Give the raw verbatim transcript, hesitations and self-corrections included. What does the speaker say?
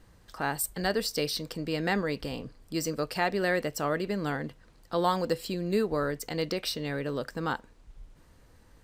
class, another station can be a memory game, using vocabulary that's already been learned, along with a few new words and a dictionary to look them up.